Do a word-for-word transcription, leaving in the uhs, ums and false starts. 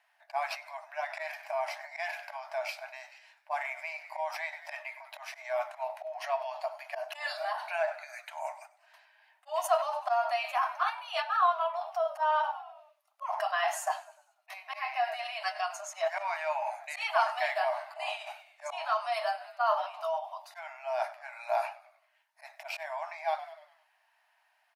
taisinko minä kertaa, kertoa tästä, niin pari viikkoa sitten, niin kun tosiaan tuo puusavotta, mikä tuolla näkyy tuolla. Puusavottaa teit, ja ai niin, ja mä oon ollut tuota Pulkkamäessä. Niin. Mehän käytiin Liinan kanssa siellä. Joo, joo. Niin siinä on meidän, niin, joo. Siinä on meidän talvitouhut. Kyllä, kyllä. Että se on ihan